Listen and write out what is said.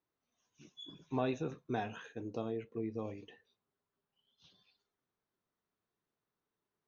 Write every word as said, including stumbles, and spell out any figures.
Mae fy merch yn dair blwydd oed.